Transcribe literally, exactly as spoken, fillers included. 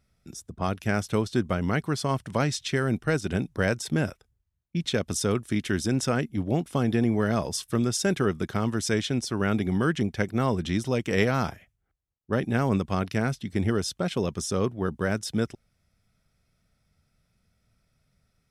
It's the podcast hosted by Microsoft Vice Chair and President Brad Smith. Each episode features insight you won't find anywhere else from the center of the conversation surrounding emerging technologies like A I. Right now on the podcast, you can hear a special episode where Brad Smith